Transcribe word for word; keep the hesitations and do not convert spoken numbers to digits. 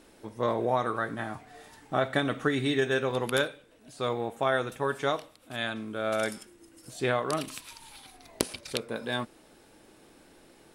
of uh, water right now. I've kind of preheated it a little bit, so we'll fire the torch up and uh, see how it runs. Set that down.